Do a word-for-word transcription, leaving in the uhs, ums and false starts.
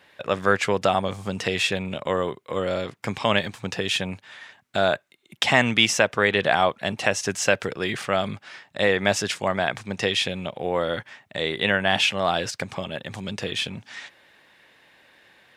a virtual D O M implementation or or a component implementation uh, can be separated out and tested separately from a message format implementation or a internationalized component implementation.